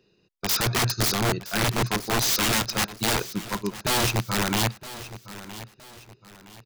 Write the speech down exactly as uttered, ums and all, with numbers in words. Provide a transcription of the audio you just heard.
Das hat er zusammen mit einigen von uns seinerzeit hier im Europäischen Parlament